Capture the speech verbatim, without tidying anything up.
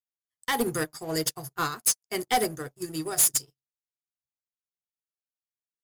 Edinburgh College of Art and Edinburgh University.